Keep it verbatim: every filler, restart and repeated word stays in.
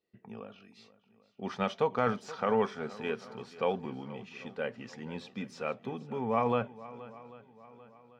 Не ложись. Уж на что, кажется, хорошее средство столбы в уме считать, если не спится, а тут бывало...